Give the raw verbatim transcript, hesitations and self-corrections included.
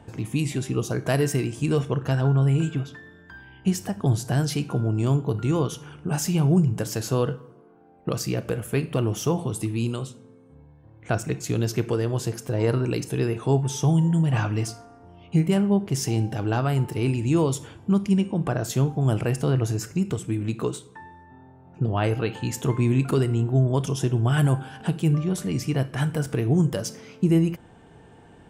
sacrificios y los altares erigidos por cada uno de ellos. Esta constancia y comunión con Dios lo hacía un intercesor, lo hacía perfecto a los ojos divinos. Las lecciones que podemos extraer de la historia de Job son innumerables. El diálogo que se entablaba entre él y Dios no tiene comparación con el resto de los escritos bíblicos. No hay registro bíblico de ningún otro ser humano a quien Dios le hiciera tantas preguntas y dedicara